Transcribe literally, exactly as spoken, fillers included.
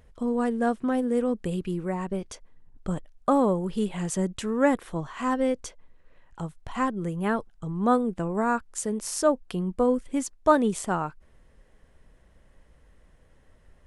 Oh, I love my little baby rabbit, but oh, he has a dreadful habit of paddling out among the rocks and soaking both his bunny socks.